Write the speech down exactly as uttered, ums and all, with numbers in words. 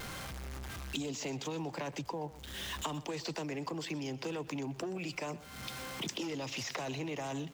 y el Centro Democrático han puesto también en conocimiento de la opinión pública y de la fiscal general